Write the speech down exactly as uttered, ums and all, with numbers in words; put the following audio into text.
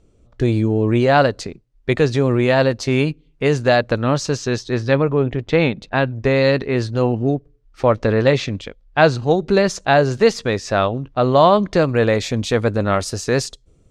to your reality, because your reality is that the narcissist is never going to change and there is no hope for the relationship. As hopeless as this may sound, a long-term relationship with the narcissist